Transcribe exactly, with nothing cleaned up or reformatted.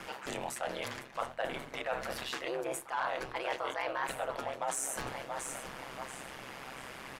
藤本さんにまったりリラックスしていいんですか、はい、ありがとうございます。いけたらと思います。